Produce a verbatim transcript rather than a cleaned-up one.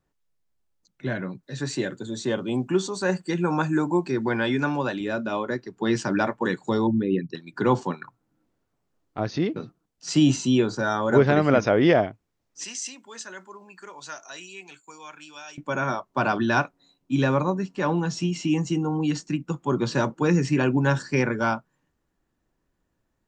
Claro, eso es cierto, eso es cierto. Incluso, ¿sabes qué es lo más loco? Que, bueno, hay una modalidad ahora que puedes hablar por el juego mediante el micrófono. ¿Ah, sí? ¿No? Sí, sí, o sea, Uy, ahora, esa por no me la ejemplo. sabía. Sí, sí, puedes hablar por un micro, o sea, ahí en el juego arriba hay para, para hablar, y la verdad es que aún así siguen siendo muy estrictos porque, o sea, puedes decir alguna jerga